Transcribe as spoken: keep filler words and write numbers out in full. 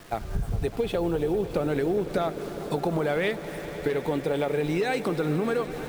Después ya a uno le gusta o no le gusta, o cómo la ve, pero contra la realidad y contra los números